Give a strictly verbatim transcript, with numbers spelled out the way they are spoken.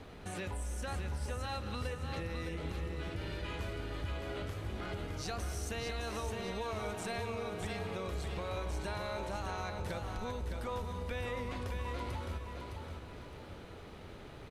It's such a lovely day. Just say the words and we'll beat those birds down to Acapulco Bay.